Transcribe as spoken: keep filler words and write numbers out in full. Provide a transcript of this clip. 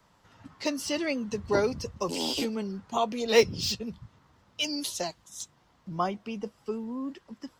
Considering the growth of human population, insects might be the food of the